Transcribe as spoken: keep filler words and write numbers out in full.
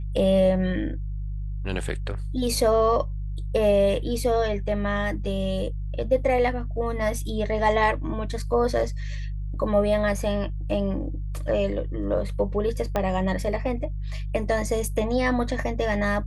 em, En efecto. hizo, eh, hizo el tema de, de traer las vacunas y regalar muchas cosas, como bien hacen en eh, lo- los populistas para ganarse a la gente. Entonces tenía mucha gente ganada